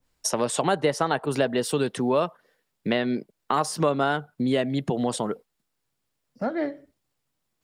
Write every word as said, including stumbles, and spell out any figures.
ça va sûrement descendre à cause de la blessure de Tua. Mais en ce moment, Miami, pour moi, sont là. OK.